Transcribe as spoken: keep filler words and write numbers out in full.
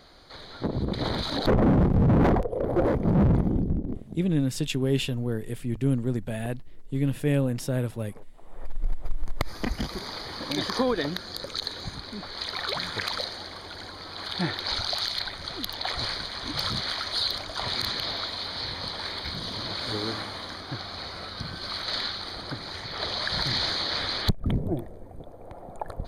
Even in a situation where if you're doing really bad, you're going to fail inside of like... It's recording.